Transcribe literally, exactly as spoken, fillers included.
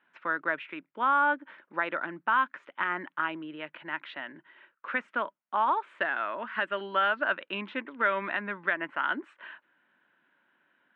for Grove Street Blog, Writer Unboxed, and iMedia Connection. Crystal also has a love of ancient Rome and the Renaissance.